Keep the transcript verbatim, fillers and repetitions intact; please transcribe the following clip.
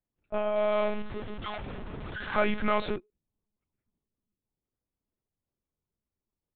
Um, how you pronounce it?